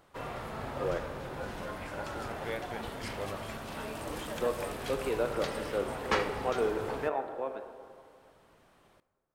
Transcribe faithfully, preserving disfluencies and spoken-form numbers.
Ouais. Je pense que ça peut être une, une bonne option. Donc, ok, d'accord, c'est ça. Donc, euh, moi, le, le faire en trois, mais...